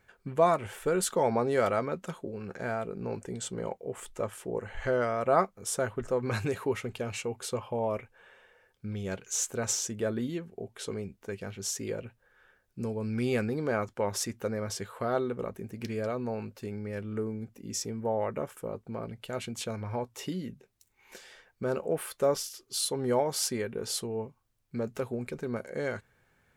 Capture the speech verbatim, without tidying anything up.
Varför ska man göra meditation är någonting som jag ofta får höra, särskilt av människor som kanske också har mer stressiga liv och som inte kanske ser någon mening med att bara sitta ner med sig själv eller att integrera någonting mer lugnt i sin vardag för att man kanske inte känner att man har tid. Men oftast som jag ser det så meditation kan till och med öka